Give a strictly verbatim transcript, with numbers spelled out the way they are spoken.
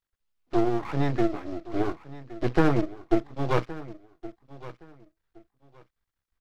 또 한인들 많이 있고요. 일단 그 구도가